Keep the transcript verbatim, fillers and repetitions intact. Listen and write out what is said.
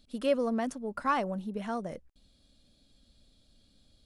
He gave a lamentable cry when he beheld it.